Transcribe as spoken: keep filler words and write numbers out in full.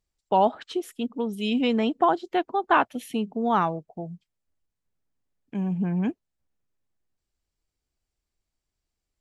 fortes, que inclusive nem pode ter contato assim com o álcool. Uhum.